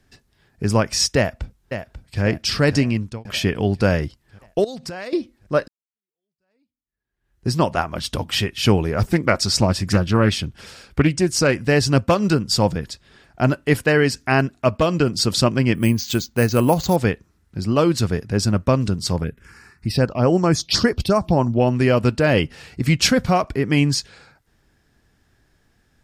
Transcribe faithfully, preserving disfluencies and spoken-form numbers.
is like step, step, okay? Step, treading in dog shit all day. All day? Like, there's not that much dog shit, surely. I think that's a slight exaggeration. But he did say there's an abundance of it. And if there is an abundance of something, it means just there's a lot of it. There's loads of it. There's an abundance of it. He said, I almost tripped up on one the other day. If you trip up, it means